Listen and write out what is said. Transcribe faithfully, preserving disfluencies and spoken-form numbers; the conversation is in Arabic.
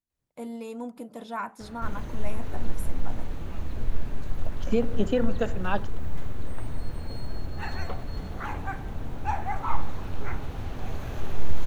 اللي ممكن ترجع تجمعنا كلياتنا بنفس البلد. كثير كثير متفق معك.